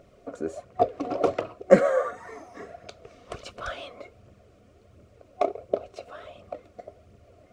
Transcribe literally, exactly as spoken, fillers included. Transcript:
What's this? What'd you find? What'd you find?